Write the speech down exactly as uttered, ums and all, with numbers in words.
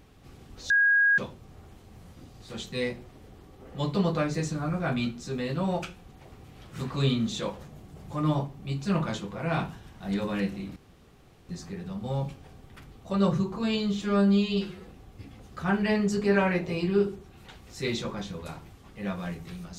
そして最も大切なのがみっつめの福音書、このみっつの箇所から呼ばれているんですけれども、この福音書に関連づけられている聖書箇所が選ばれています。